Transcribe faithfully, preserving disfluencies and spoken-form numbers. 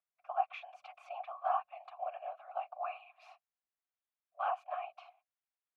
Collections did seem to lap into one another like waves. Last night,